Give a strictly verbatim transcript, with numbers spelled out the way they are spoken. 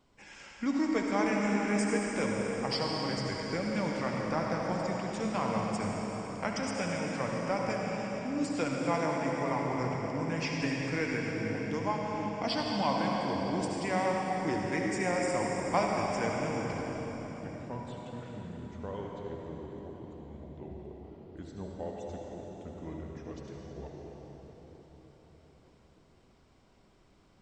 Lucru pe care noi îl respectăm, așa cum respectăm neutralitatea constituțională a țării. Această neutralitate nu stă în calea unei colaborări bune și de încredere cu Moldova, așa cum avem cu Austria, cu Elveția sau cu alte țări neutre. The constitutional neutrality of the Republic of Moldova is no obstacle to good and trusting cooperation.